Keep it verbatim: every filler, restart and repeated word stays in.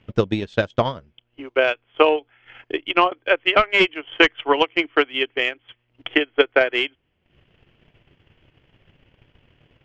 what they'll be assessed on. You bet. So, you know, at the young age of six, we're looking for the advanced kids at that age.